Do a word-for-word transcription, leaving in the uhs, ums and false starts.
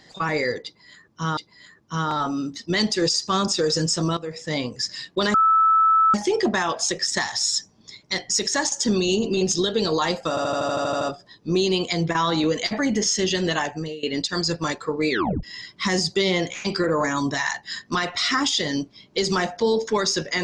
required, um, um, mentors, sponsors, and some other things. When I think about success, and success to me means living a life of meaning and value, and every decision that I've made in terms of my career has been anchored around that. My passion is my full force of energy.